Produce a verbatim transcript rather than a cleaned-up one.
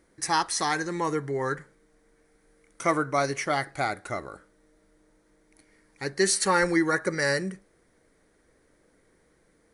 top side of the motherboard covered by the trackpad cover. At this time, we recommend